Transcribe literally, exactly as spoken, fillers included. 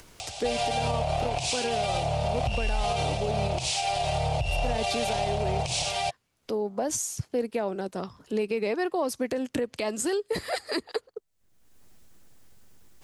पे इतना प्रॉपर बहुत बड़ा वही स्क्रैचेस आए हुए। तो बस फिर क्या होना था, लेके गए मेरे को हॉस्पिटल, ट्रिप कैंसिल।